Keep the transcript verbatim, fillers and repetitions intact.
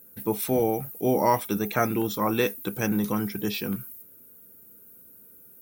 before or after the candles are lit depending on tradition.